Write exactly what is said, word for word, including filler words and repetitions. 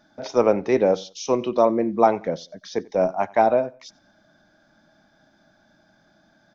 Les parts davanteres són totalment blanques excepte a cara externa.